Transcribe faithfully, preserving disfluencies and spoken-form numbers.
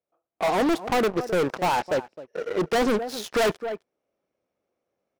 are almost part of the same class. Like, it doesn't strike